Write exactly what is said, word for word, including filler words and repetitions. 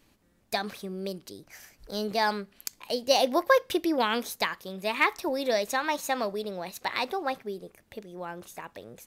dump humidity. And, um, I, they look like Pippi Longstockings. I have to read it. It's on my summer reading list, but I don't like reading Pippi Longstockings.